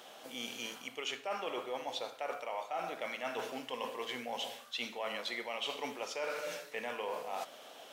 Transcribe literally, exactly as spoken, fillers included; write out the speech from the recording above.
y, y, y proyectando lo que vamos a estar trabajando y caminando juntos en los próximos cinco años. Así que para nosotros un placer tenerlo a